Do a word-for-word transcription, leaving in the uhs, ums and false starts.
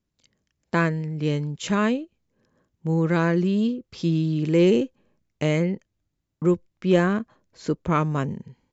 Tan Lian Chye, Murali Pillai and Rubiah Suparman